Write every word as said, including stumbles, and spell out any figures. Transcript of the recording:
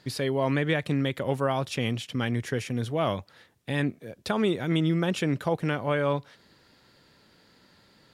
You say, well, maybe I can make an overall change to my nutrition as well. And tell me, I mean, you mentioned coconut oil.